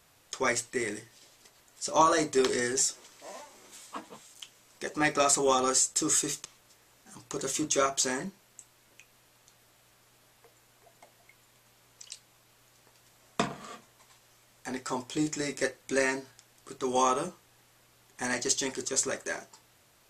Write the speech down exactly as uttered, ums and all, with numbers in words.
twice daily. So all I do is get my glass of water, two fifty, and put a few drops in. And it completely get blend with the water, and I just drink it just like that.